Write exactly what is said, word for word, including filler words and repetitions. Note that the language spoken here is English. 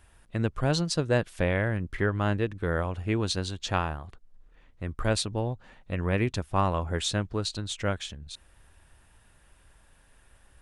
In the presence of that fair and pure-minded girl he was as a child, impressible and ready to follow her simplest instructions.